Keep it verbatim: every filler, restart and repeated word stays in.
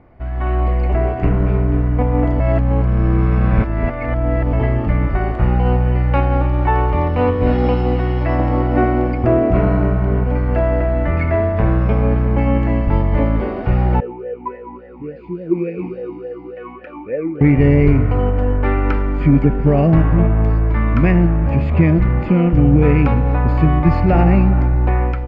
Every day to the problems, man just can't turn away. It's in this line